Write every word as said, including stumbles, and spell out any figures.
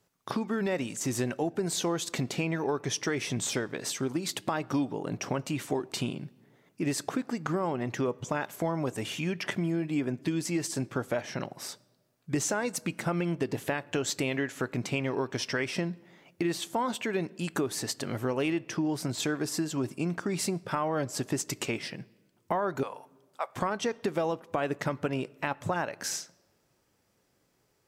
Kubernetes is an open-sourced container orchestration service released by Google in twenty fourteen. It has quickly grown into a platform with a huge community of enthusiasts and professionals. Besides becoming the de facto standard for container orchestration, it has fostered an ecosystem of related tools and services with increasing power and sophistication. Argo, a project developed by the company Applatix.